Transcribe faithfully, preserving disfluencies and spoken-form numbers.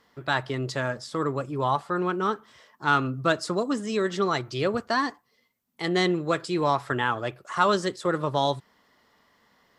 back into sort of what you offer and whatnot. Um, but so what was the original idea with that? And then what do you offer now? Like, how has it sort of evolved?